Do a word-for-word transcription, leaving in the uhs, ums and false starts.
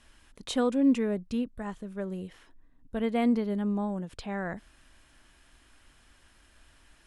The children drew a deep breath of relief, but it ended in a moan of terror.